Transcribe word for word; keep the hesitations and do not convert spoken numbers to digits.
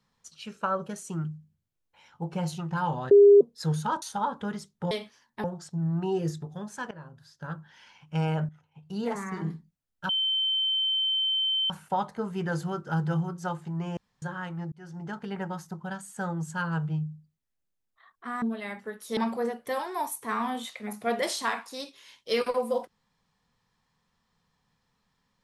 Te falo que assim, o casting tá ótimo. São só, só atores bons mesmo, consagrados, tá? É, e Tá. assim, a foto que eu vi das ro- a da Rua dos Alfinetes, ai meu Deus, me deu aquele negócio no coração, sabe? Ah, mulher, porque é uma coisa tão nostálgica, mas pode deixar que eu vou